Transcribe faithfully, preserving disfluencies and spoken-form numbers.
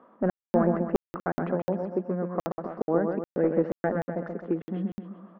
Then I'm going to Peter Crandall, speaking across the floor to carry his threat of execution.